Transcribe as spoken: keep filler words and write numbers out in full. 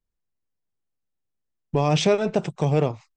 ما هو عشان انت في القاهرة.